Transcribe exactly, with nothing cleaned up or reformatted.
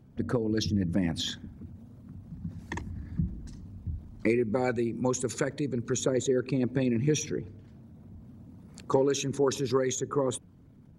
the coalition advance. Aided by the most effective and precise air campaign in history, coalition forces raced across